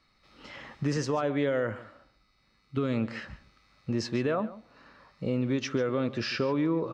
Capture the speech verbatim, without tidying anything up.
This is why we are doing this video, in which we are going to show you